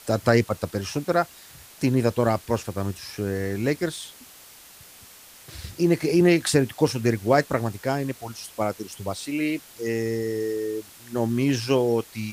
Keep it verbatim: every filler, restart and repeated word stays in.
τα, τα είπα τα περισσότερα. Την είδα τώρα πρόσφατα με τους ε, Lakers. Είναι, είναι εξαιρετικός ο Derrick White, πραγματικά είναι πολύ σωστή παρατήρηση του Βασίλη. Ε, νομίζω ότι